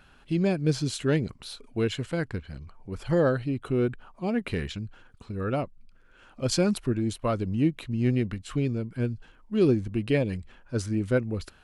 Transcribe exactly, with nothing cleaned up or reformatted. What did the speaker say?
He met Missus Stringham's, which affected him. With her he could, on occasion, clear it up. A sense produced by the mute communion between them, and really the beginning, as the event was